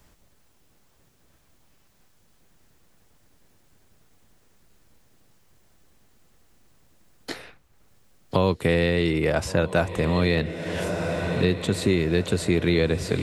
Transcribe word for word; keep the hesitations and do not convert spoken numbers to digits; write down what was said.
Ok, acertaste, muy bien. De hecho sí, de hecho sí, River es el,